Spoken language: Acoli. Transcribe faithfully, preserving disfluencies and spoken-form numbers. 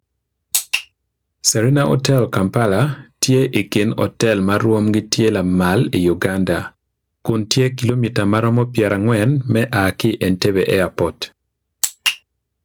Serena Hotel Kampala tye i kin otel ma rwomgi tye lamal i Uganda, kun tye kilomita maromo pyera angwen me a ki Entebbe Airport.